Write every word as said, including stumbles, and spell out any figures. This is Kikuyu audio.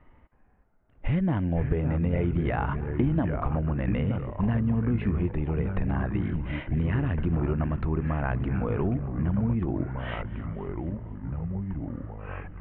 Hena ng'ombe nene ya iria ina mukamo munene na nyondo icuhite irorete na thi. Ni ya rangi mwiru na maturi ma rangi mweru na mwiru.